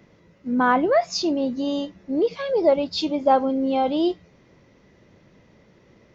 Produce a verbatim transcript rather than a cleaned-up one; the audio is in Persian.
معلوم است چی میگی؟ میفهمی داری چی به زبون میاری؟